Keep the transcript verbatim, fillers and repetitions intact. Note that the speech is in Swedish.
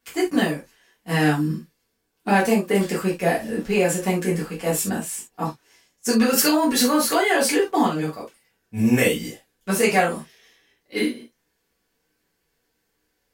riktigt nu. Um, och jag tänkte inte skicka P S, jag tänkte inte skicka sms. Ja. Så ska hon, ska hon, ska hon göra slut med honom, Jakob? Nej. Vad säger Karo?